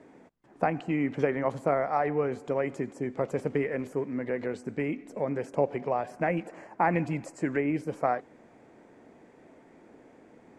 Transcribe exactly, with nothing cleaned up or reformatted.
Thank you, Presiding Officer. I was delighted to participate in Sultan MacGregor's debate on this topic last night, and indeed to raise the fact